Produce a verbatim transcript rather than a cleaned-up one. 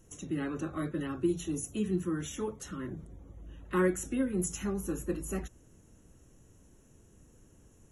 to be able to open our beaches even for a short time. Our experience tells us that it's actually